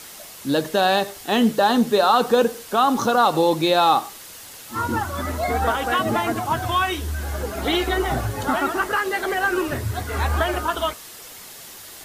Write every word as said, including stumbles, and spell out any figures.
लगता है and time पे आकर काम खराब हो गया।